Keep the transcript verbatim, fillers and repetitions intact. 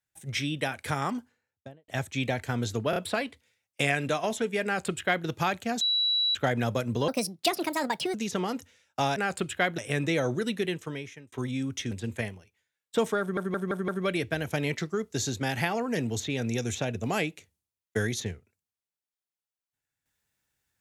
G dot com. Bennett F G dot com is the website. And uh, also, if you have not subscribed to the podcast, subscribe now button below. Because Justin comes out with about two of these a month. Uh, not subscribed, and they are really good information for you, tunes, and family. So for everybody, everybody, everybody at Bennett Financial Group, this is Matt Halloran, and we'll see you on the other side of the mic very soon.